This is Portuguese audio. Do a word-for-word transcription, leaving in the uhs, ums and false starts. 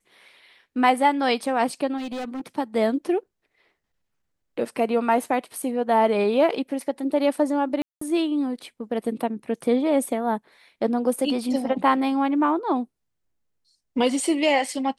Mas à noite eu acho que eu não iria muito pra dentro. Eu ficaria o mais perto possível da areia e por isso que eu tentaria fazer um abrigozinho, tipo, pra tentar me proteger, sei lá. Eu não gostaria de Então, enfrentar nenhum animal, não. mas e se viesse uma